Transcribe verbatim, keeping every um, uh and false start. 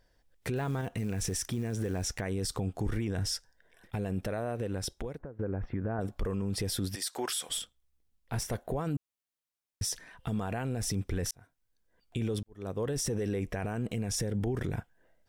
Clama en las esquinas de las calles concurridas. A la entrada de las puertas de la ciudad pronuncia sus discursos. ¿Hasta cuándo amarán la simpleza? Y los burladores se deleitarán en hacer burla.